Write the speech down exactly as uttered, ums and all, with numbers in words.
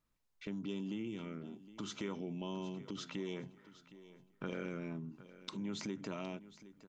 J'aime bien lire euh, tout ce qui est roman, tout ce qui est euh, newsletter,